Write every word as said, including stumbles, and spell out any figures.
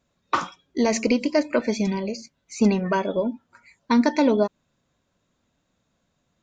Las críticas profesionales, sin embargo, han catalogado